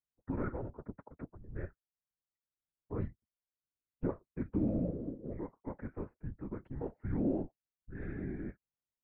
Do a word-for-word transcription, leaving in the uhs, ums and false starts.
ドライバーの方とか特にね。はい。じゃあ、えっと、音楽かけさせていただきますよ。えー